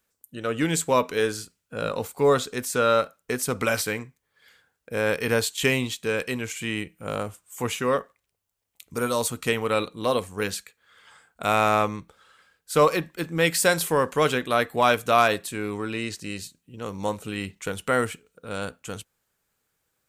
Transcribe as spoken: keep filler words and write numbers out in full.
you know, Uniswap is, uh, of course, it's a it's a blessing. Uh, it has changed the industry uh, for sure, but it also came with a lot of risk. Um, so it, it makes sense for a project like WiFi to release these, you know, monthly transparency uh, trans-